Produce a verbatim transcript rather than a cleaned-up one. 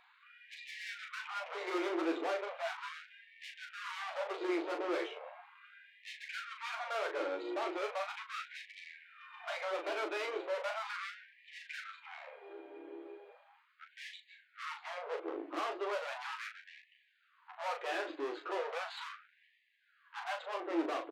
Union with his wife and family overseas separation. America, sponsored by the maker of better things for better living. How's the weather? The forecast is cold. That's one thing about